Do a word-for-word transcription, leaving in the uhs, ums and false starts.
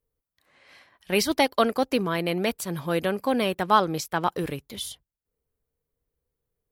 Risutec on kotimainen metsänhoidon koneita valmistava yritys.